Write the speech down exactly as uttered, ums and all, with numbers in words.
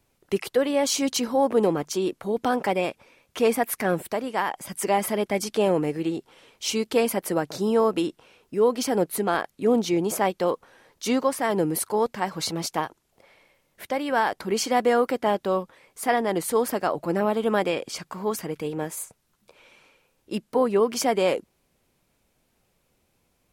ビクトリア州地方部の町ポーパンカで警察官ふたりが殺害された事件をめぐり、州警察は金曜日、容疑者の妻よんじゅうにさいとじゅうごさいの息子を逮捕しました。二人は取り調べを受けた後、さらなる捜査が行われるまで釈放されています。一方、容疑者で